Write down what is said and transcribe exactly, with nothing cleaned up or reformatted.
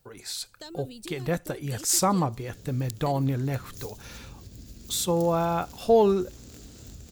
Och detta är ett samarbete med Daniel Lehto. Så uh, håll